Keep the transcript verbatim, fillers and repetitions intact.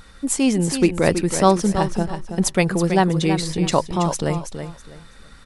Season the sweetbreads with salt and pepper and sprinkle with lemon juice and chopped parsley.